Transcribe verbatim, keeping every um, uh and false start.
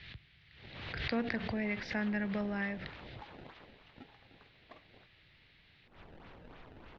кто такой александр балаев?